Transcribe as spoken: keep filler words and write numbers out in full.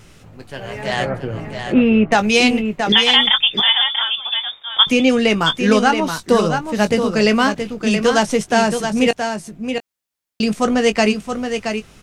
Muchas gracias. Y también, y también tiene un lema, tiene lo un damos lema, todo. Lo damos Fíjate todo. tú qué lema, Fíjate tú qué y lema, todas estas, y todas mira, estas, mira, el informe de Cari, informe de Cari.